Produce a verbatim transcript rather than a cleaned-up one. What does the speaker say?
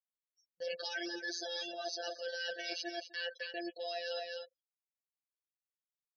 The song was a collaboration of Snapchat and Goya.